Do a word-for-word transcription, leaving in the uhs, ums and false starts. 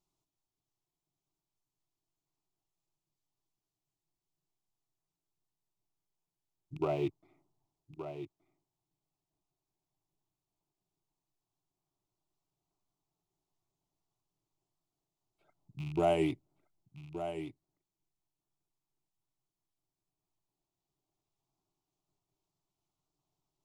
Right. Right. Right. Right.